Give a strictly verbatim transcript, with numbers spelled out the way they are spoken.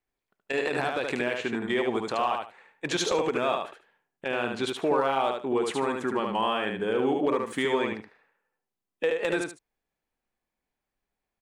and, and have that connection and be able to talk and just open up and just pour out what's running through my mind, uh, what I'm feeling. And it's